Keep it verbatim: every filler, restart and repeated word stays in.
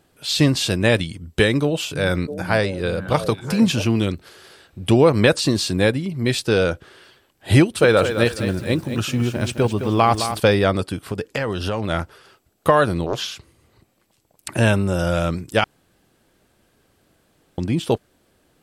Cincinnati Bengals. En hij uh, bracht ook tien seizoenen door met Cincinnati. Miste heel twintig negentien met een enkel blessure. En speelde de laatste twee jaar natuurlijk voor de Arizona Cardinals. En uh, ja, van dienst op